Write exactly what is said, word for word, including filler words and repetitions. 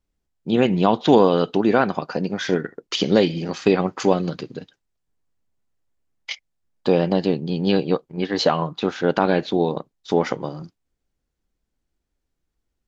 因为你要做独立站的话，肯定是品类已经非常专了，对不对？对，那就你你有你是想就是大概做做什么？